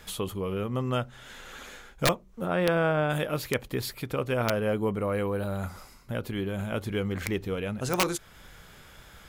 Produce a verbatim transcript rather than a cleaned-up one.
Så skal vi, men ja, jeg, jeg er skeptisk til at det her går bra i år. Jeg tror, jeg tror jeg vil slite i år igjen. Jeg skal faktisk